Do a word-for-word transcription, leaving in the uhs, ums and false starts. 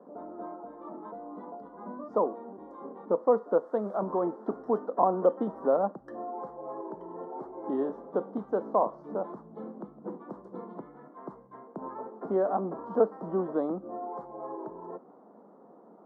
So, the first thing I'm going to put on the pizza is the pizza sauce. Here I'm just using